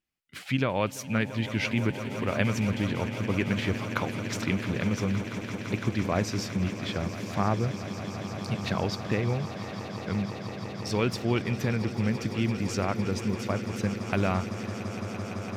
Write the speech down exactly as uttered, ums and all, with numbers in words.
Vielerorts natürlich geschrieben wird oder Amazon natürlich auch propagiert, Mensch, wir verkaufen extrem viele Amazon Echo Devices in jeglicher Farbe, jeglicher Ausprägung. Ähm, soll es wohl interne Dokumente geben, die sagen, dass nur zwei Prozent aller